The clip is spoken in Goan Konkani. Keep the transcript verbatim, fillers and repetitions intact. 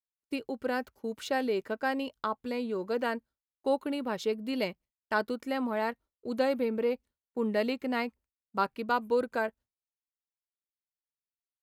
ती उपरांत खुबश्या लेखकांनी आपलें योगदान कोंकणी भाशेक दिलें तातूंतले म्हळ्यार उदय भेंब्रे, पुंडलीक नायक, बाकीबाब बोरकार,